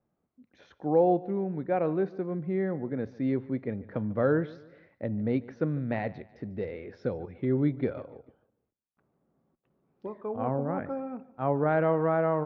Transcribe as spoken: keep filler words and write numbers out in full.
scroll through them. We got a list of them here, and we're going to see if we can converse and make some magic today. So here we go. Waka, waka, all right. Waka. All right, all right, all right.